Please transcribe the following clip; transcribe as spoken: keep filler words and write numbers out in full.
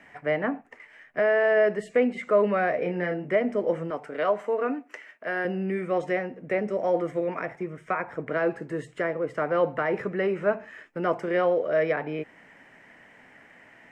wennen. Uh, de speentjes komen in een dental of een naturel vorm. Uh, nu was dental al de vorm eigenlijk die we vaak gebruikten, dus gyro is daar wel bijgebleven. De naturel, uh, ja, die